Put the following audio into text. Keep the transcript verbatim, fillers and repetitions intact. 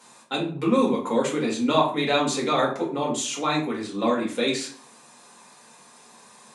And Blue, of course, with his knock-me-down cigar, putting on swank with his lordy face.